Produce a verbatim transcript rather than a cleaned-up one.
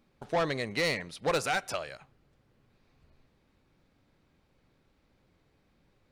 performing in games. What does that tell you?